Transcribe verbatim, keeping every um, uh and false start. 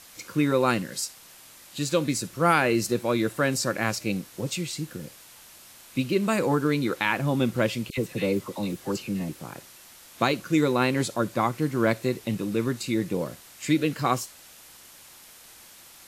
clear aligners. Just don't be surprised if all your friends start asking, what's your secret? Begin by ordering your at-home impression kit today for only fourteen ninety-five. Byte clear aligners are doctor-directed and delivered to your door. Treatment costs